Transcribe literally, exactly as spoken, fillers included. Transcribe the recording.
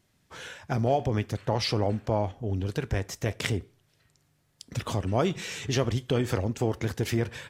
Am Abend mit der Taschenlampe unter der Bettdecke. Der Karl May ist aber heute auch verantwortlich dafür,